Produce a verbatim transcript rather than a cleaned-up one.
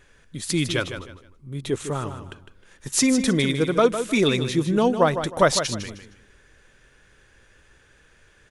You see, gentlemen, Mitya frowned. It seemed to me that about feelings you've no right to question me.